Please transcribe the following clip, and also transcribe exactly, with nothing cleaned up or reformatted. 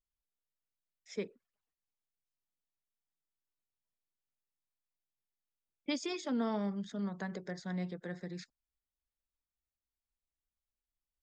Sì. Sì, sì, sono, sono tante persone che preferiscono